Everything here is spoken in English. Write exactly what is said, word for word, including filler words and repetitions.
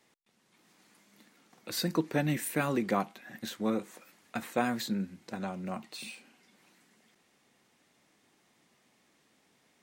A single penny fairly got is worth a thousand that are not.